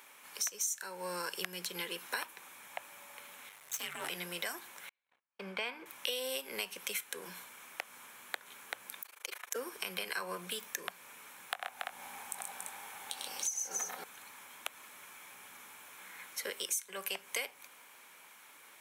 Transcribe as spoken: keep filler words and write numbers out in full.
This is our imaginary part, zero in the middle, and then A negative two, negative two, and then our B two. Okay, so, so it's located